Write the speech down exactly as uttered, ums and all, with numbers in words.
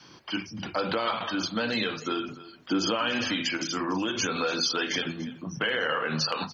to adopt as many of the design features of religion as they can bear in some